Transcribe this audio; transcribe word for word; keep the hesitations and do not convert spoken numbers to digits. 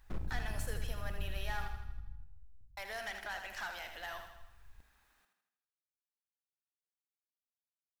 อ่านหนังสือพิมพ์วันนี้หรือยังในเรื่องนั้นกลายเป็นข่าวใหญ่ไปแล้ว